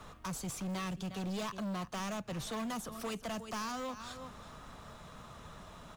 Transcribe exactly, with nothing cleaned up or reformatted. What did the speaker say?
asesinar, que quería matar a personas, fue tratado